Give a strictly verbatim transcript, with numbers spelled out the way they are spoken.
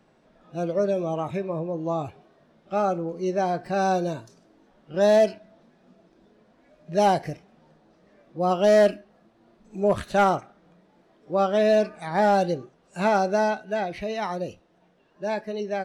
العلماء رحمهم الله قالوا إذا كان غير ذاكر وغير مختار وغير عالم هذا لا شيء عليه، لكن إذا